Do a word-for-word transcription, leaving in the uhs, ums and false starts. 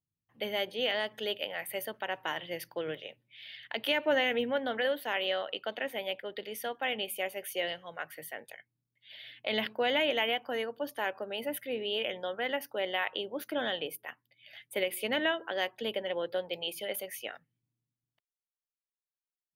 Desde allí haga clic en Acceso para padres de Schoology. Aquí va a poner el mismo nombre de usuario y contraseña que utilizó para iniciar sección en Home Access Center. En la escuela y el área código postal comienza a escribir el nombre de la escuela y búsquelo en la lista. Selecciónelo, haga clic en el botón de inicio de sección.